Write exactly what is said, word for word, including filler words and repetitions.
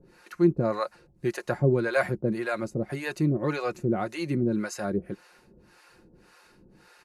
وينتر لتتحول لاحقا إلى مسرحية عرضت في العديد من المسارح.